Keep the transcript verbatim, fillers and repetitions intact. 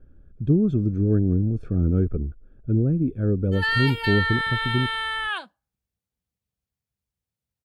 The doors of the drawing room were thrown open, and Lady Arabella came forth and offered them